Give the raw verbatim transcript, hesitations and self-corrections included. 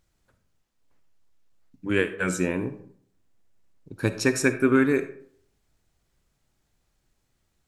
Bu yaz yani. Kaçacaksak da böyle